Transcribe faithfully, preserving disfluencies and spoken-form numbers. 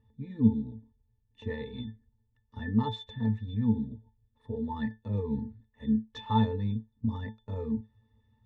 You, Jane. I must have you for my own, entirely my own.